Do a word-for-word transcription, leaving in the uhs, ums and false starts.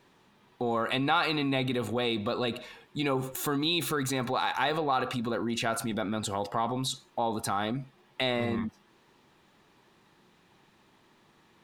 or, and not in a negative way, but like, you know, for me, for example, I, I have a lot of people that reach out to me about mental health problems all the time. And mm-hmm.